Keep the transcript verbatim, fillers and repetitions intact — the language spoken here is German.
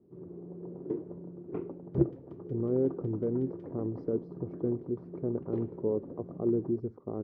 Der neue Konvent bekam selbstverständlich keine Antwort auf alle diese Fragen.